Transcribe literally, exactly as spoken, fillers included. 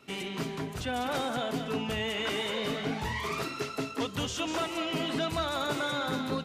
चाहत में वो दुश्मन जमाना